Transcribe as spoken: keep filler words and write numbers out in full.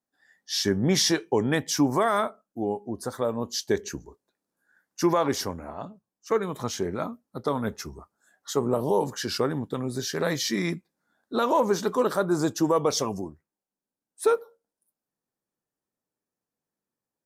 שמי שעונה תשובה, הוא, הוא צריך לענות שתי תשובות. תשובה ראשונה, שואלים אותך שאלה, אתה עונה תשובה. עכשיו לרוב, כששואלים אותנו איזו שאלה אישית, לרוב יש לכל אחד איזו תשובה בשרוול. בסדר.